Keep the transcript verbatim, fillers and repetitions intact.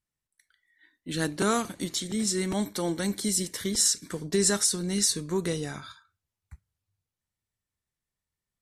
J'adore utiliser mon ton d'inquisitrice pour désarçonner ce beau gaillard.